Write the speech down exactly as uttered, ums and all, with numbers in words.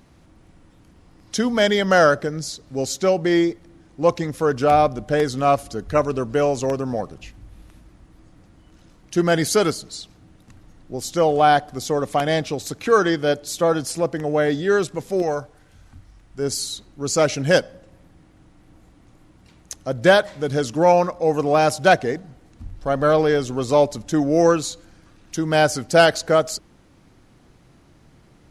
Too many Americans will still be looking for a job that pays enough to cover their bills or their mortgage. Too many citizens will still lack the sort of financial security that started slipping away years before this recession hit. A debt that has grown over the last decade, primarily as a result of two wars, two massive tax cuts,